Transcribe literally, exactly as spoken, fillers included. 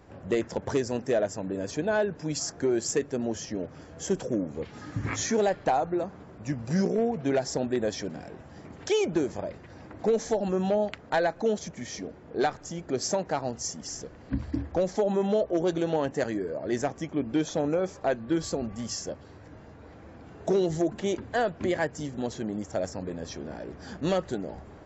d'être présentée à l'Assemblée nationale, puisque cette motion se trouve sur la table du bureau de l'Assemblée nationale, qui devrait, conformément à la Constitution, l'article cent quarante-six, conformément au règlement intérieur, les articles deux cent neuf à deux cent dix, convoquer impérativement ce ministre à l'Assemblée nationale. Maintenant,